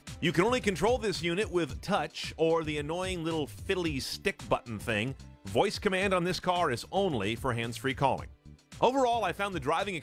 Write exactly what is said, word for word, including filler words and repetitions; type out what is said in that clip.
You can only control this unit with touch or the annoying little fiddly stick button thing. Voice command on this car is only for hands-free calling. Overall, I found the driving